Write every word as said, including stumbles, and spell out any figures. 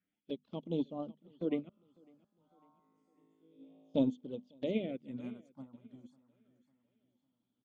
the companies aren't hurting us sense, but it's bad in that it's going to reduce